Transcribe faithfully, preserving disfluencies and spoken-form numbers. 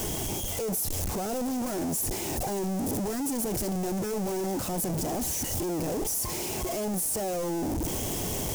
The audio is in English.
It's probably worms. Um, worms is like the number one cause of death in goats, and so